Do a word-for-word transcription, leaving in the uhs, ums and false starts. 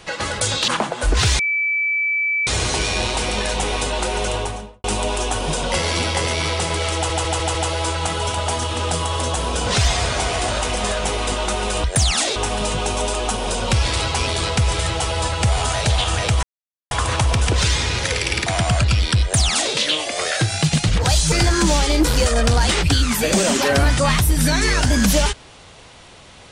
Feeling like P J. Got my glasses on out the door.